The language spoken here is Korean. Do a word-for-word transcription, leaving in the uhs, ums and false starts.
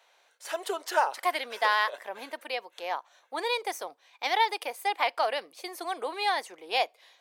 삼촌차 축하드립니다. 그럼 힌트풀이 해볼게요. 오늘 힌트송 에메랄드 캐슬 발걸음, 신승훈 로미오와 줄리엣,